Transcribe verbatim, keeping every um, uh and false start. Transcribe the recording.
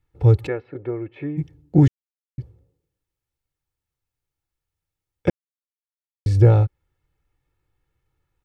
پادکست داروچی گوش سیزده